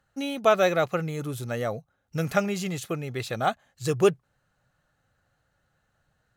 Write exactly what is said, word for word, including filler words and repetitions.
नि बादायग्राफोरनि रुजुनायाव नोंथांनि जिनिसफोरनि बेसेना जोबोद!